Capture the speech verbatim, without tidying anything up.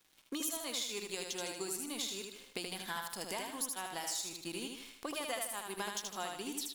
میزان شیر یا جایگزین شیر بین هفت تا ده روز قبل از شیرگیری باید از تقریباً چهار لیتر